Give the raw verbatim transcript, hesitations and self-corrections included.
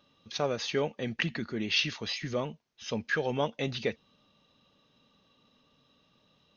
L'observation implique que les chiffres suivants sont purement indicatifs.